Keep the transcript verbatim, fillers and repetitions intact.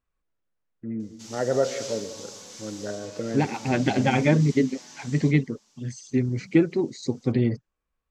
إمم، ما عجبكش خالص بقى والّا تمام؟ لأ ده ده عجبني جدًا، حبيته جدًا، بس مشكلته السُكّريات.